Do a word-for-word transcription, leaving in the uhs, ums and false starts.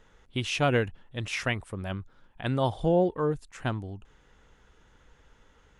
He shuddered and shrank from them, and the whole earth trembled.